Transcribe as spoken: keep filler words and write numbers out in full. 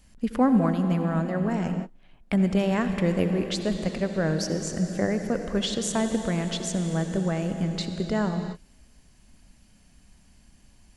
Before morning they were on their way, and the day after they reached the thicket of roses, and Fairyfoot pushed aside the branches and led the way into the dell.